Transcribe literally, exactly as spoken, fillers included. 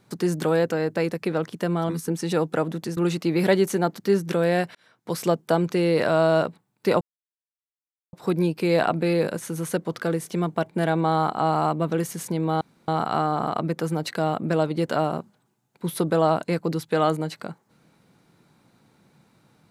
To ty zdroje, to je tady taky velký téma, ale myslím si, že opravdu ty důležitý vyhradit si na to ty zdroje, poslat tam ty, uh, ty obchodníky, aby se zase potkali s těma partnerama a bavili se s nima a, a aby ta značka byla vidět a působila jako dospělá značka.